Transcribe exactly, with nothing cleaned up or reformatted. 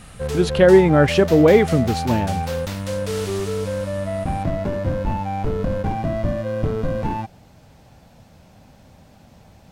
It is carrying our ship away from this land.